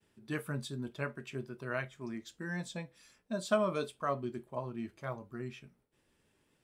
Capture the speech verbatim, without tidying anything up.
difference in the temperature that they're actually experiencing, and some of it's probably the quality of calibration.